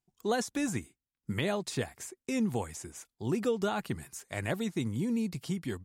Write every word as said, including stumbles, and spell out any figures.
less busy. Mail checks, invoices, legal documents, and everything you need to keep your